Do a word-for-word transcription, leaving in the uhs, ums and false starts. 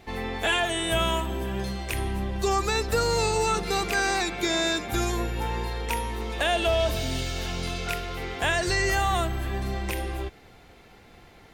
Hey yo, come and do what no man can do. Hello, Elion.